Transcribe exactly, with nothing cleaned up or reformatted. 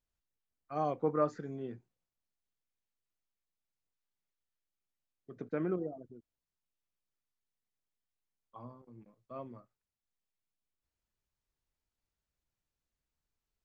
اه، كوبري قصر النيل. كنت بتعملوا ايه على كده؟ اه، المؤتمر.